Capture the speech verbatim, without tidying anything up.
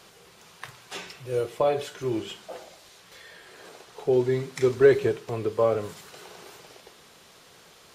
there are five screws holding the bracket on the bottom.